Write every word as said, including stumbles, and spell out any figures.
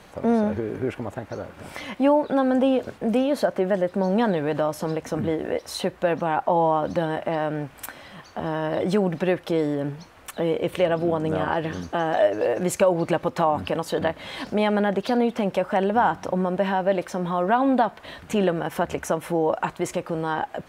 Mm. Hur, hur ska man tänka där? Jo, nej, men det, det är ju så att det är väldigt många nu idag som liksom mm. blir super bara, ah, det, eh, eh, jordbruk i, i, i flera mm. våningar, mm. eh, vi ska odla på taken och så vidare. Men jag menar, det kan ni ju tänka själva att om man behöver liksom ha Roundup till och med för att liksom få att vi ska kunna